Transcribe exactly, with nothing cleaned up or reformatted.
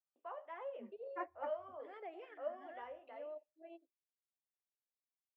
Post đấy. Ừ. À, đấy à? Ừ, đấy, đấy. Eo ơi!